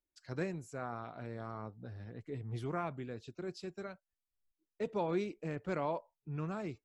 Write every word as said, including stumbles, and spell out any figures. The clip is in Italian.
scadenza è, a, è, è misurabile, eccetera, eccetera, e poi eh, però non hai